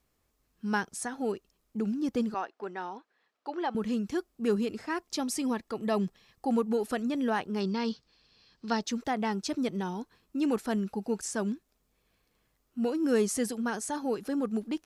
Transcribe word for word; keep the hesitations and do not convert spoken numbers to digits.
Mạng xã hội, đúng như tên gọi của nó, cũng là một hình thức biểu hiện khác trong sinh hoạt cộng đồng của một bộ phận nhân loại ngày nay, và chúng ta đang chấp nhận nó như một phần của cuộc sống. Mỗi người sử dụng mạng xã hội với một mục đích